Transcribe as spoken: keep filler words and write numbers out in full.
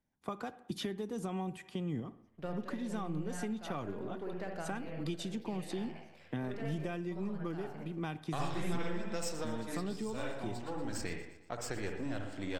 Fakat içeride de zaman tükeniyor. Bu kriz anında seni çağırıyorlar. Sen geçici konseyin e, liderlerinin böyle bir merkezindesin. Sana diyorlar ki